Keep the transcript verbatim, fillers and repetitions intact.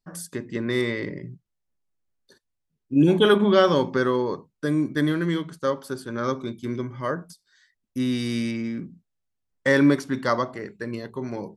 que tiene... Nunca lo he jugado, pero ten- tenía un amigo que estaba obsesionado con Kingdom Hearts y él me explicaba que tenía como